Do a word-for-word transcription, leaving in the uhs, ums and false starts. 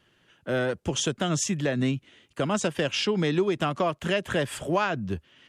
euh, pour ce temps-ci de l'année. Il commence à faire chaud, mais l'eau est encore très, très froide.